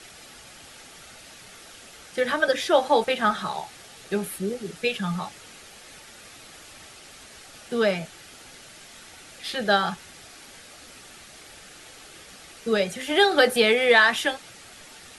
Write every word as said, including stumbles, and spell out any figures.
就是他们的售后非常好，就是服务非常好。对，是的，对，就是任何节日啊，生